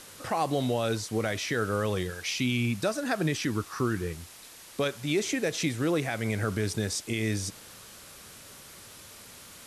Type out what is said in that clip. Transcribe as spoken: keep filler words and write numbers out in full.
Problem was what I shared earlier. She doesn't have an issue recruiting, but the issue that she's really having in her business is